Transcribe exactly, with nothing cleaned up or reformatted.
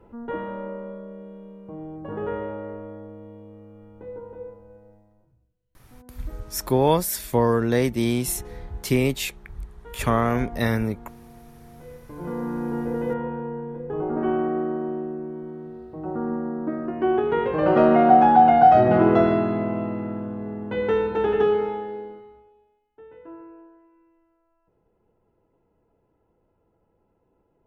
Schools for ladies teach charm and